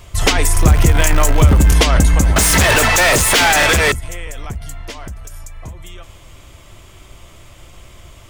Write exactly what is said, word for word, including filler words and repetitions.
Twice like it ain't nowhere to park. I smack the backside of his head like he barked.